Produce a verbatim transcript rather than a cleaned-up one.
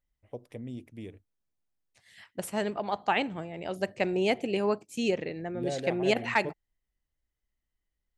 نحط كمية كبيرة. بس هنبقى مقطعينها يعني، قصدك كميات اللي هو كتير، انما لا مش لا كميات عادي حجم. نحط